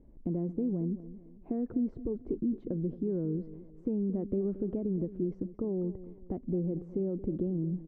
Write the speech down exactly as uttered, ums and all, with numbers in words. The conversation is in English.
And as they went, Heracles spoke to each of the heroes, saying that they were forgetting the fleece of gold that they had sailed to gain.